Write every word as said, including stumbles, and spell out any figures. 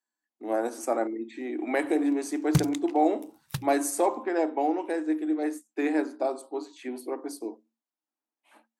Não é necessariamente... O mecanismo em si pode ser muito bom, mas só porque ele é bom não quer dizer que ele vai ter resultados positivos para a pessoa.